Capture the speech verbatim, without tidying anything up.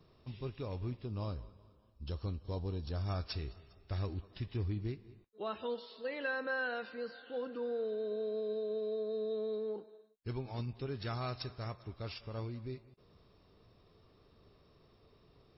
সম্পর্কে অবহিত নয় যখন কবরে যাহা আছে তাহা উত্থিত হইবে। এবং অন্তরে যাহা আছে তাহা প্রকাশ করা হইবে।